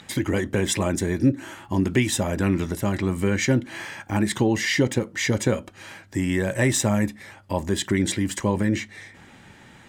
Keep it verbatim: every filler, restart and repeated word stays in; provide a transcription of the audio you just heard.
The Great Baselines Hidden on the B-side under the title of Version, and it's called Shut Up, Shut Up, the uh, A-side of this Greensleeves twelve inch.